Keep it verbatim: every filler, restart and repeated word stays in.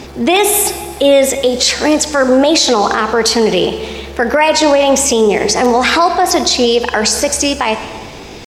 This is a transformational opportunity for graduating seniors and will help us achieve our sixty by